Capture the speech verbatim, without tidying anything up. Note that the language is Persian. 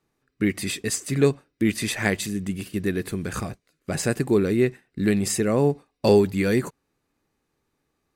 بریتیش استیل و بریتیش هر چیز دیگه که دلتون بخواد. وسط گلای لونیسرا و آودیای